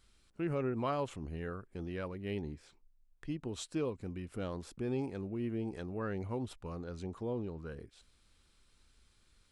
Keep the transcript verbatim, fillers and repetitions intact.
three hundred miles from here, in the Alleghenies, people still can be found spinning and weaving and wearing homespun as in colonial days.